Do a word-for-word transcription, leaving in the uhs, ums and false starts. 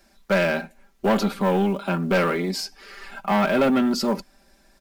bear, waterfowl, and berries are elements of